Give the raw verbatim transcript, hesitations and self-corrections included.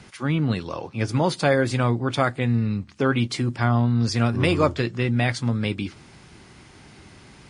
extremely low. Because most tires, you know, we're talking thirty-two pounds. You know, they may mm-hmm. go up to the maximum maybe